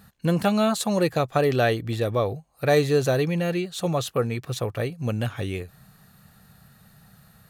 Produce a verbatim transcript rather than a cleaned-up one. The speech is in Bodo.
नोंथाङा संरैखा फारिलाइ बिजाबाव रायजो जारिमिनारि समाजफोरनि फोसावथाइ मोननो हायो।